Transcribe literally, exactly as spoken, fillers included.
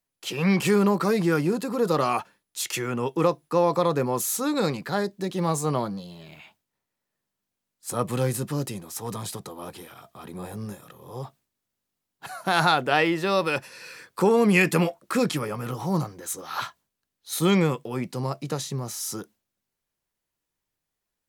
緊急の会議や言うてくれたら地球の裏側からでもすぐに帰ってきますのに。サプライズパーティーの相談しとったわけやありまへんのやろ。はは大丈夫。こう見えても空気は読める方なんですわ。すぐおいとまいたします。